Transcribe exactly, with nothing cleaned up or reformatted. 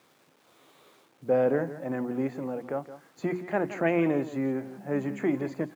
better, and then release and let it go. So you can kind of train as you as you treat. Just can,